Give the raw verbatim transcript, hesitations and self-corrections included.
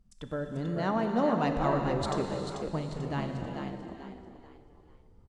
Mister Bergman, now I know where my power goes to, pointing to the dynamo.